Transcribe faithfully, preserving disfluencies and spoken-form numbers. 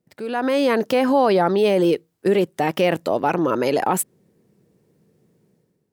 Kyllä meidän keho ja mieli yrittää kertoa varmaan meille asioita.